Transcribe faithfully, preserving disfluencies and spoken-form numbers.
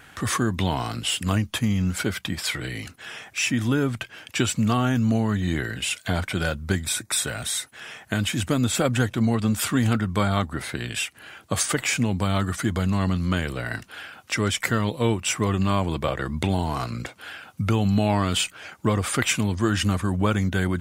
Prefer Blondes, nineteen fifty-three. She lived just nine more years after that big success, and she's been the subject of more than three hundred biographies. A fictional biography by Norman Mailer. Joyce Carol Oates wrote a novel about her, Blonde. Bill Morris wrote a fictional version of her wedding day with